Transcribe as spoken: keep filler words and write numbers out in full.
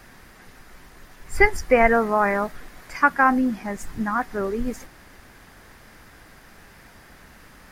Since Battle Royale, Takami has not released